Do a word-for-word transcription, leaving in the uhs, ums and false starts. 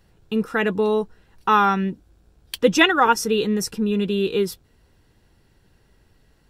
incredible. Um, the generosity in this community is